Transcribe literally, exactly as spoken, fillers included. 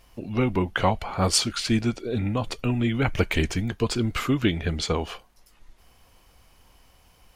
RoboCop has succeeded in not only replicating but improving himself.